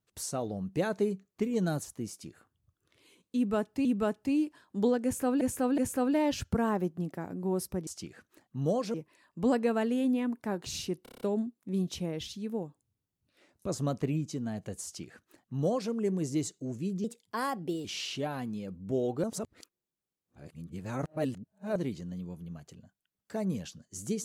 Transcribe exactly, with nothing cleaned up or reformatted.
Псалом пятый, тринадцатый стих. «Ибо ты, ибо ты благословляешь праведника, Господи». Стих. Может, благоволением, как щитом, венчаешь его. Посмотрите на этот стих. Можем ли мы здесь увидеть обещание Бога? Смотрите на него внимательно. Конечно, здесь